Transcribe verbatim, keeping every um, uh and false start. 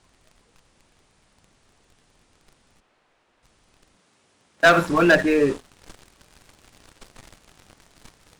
لا بس بقول لك ايه،